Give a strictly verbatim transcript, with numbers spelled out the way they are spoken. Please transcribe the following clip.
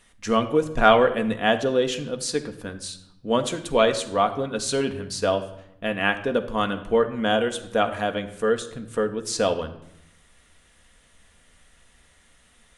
Drunk with power and the adulation of sycophants, once or twice Rocklin asserted himself and acted upon important matters without having first conferred with Selwyn.